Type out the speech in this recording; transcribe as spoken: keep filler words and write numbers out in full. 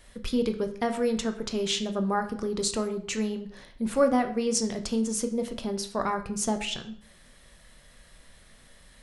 repeated with every interpretation of a markedly distorted dream, and for that reason attains a significance for our conception.